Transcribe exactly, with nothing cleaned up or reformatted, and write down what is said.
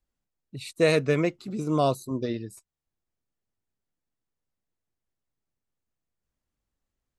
İşte demek ki biz masum değiliz.